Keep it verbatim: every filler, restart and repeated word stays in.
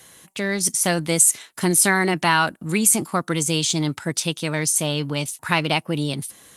So this concern about recent corporatization in particular, say with private equity and